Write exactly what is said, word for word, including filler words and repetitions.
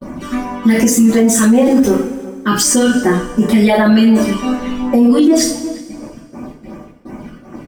la que sin pensamiento, absorta y calladamente, engulles